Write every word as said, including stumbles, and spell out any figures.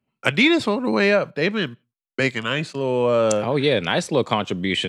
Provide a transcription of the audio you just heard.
Adidas on the way up. They've been making nice little. Uh, oh yeah, nice little contribution.